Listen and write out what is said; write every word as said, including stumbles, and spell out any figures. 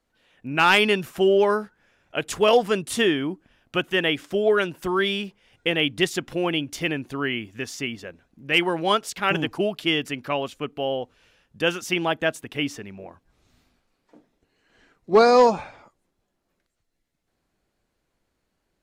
nine and four, a twelve and two, but then a four and three and a disappointing ten and three this season. They were once kind of the cool kids in college football. Doesn't seem like that's the case anymore. Well,